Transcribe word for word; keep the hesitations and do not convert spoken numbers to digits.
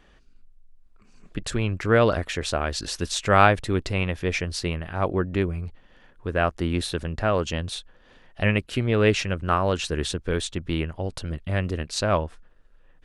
between drill exercises that strive to attain efficiency in outward doing without the use of intelligence, and an accumulation of knowledge that is supposed to be an ultimate end in itself,